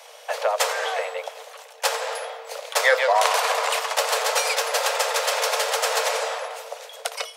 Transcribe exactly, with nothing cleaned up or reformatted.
Stop understanding. Yes, boss.